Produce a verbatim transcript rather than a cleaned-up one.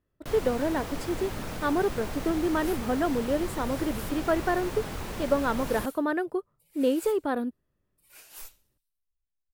ମୋତେ ଡର ଲାଗୁଛି ଯେ ଆମର ପ୍ରତିଦ୍ୱନ୍ଦ୍ୱୀମାନେ ଭଲ ମୂଲ୍ୟରେ ସାମଗ୍ରୀ ବିକ୍ରି କରିପାରନ୍ତି ଏବଂ ଆମ ଗ୍ରାହକମାନଙ୍କୁ ନେଇଯାଇପାରନ୍ତି।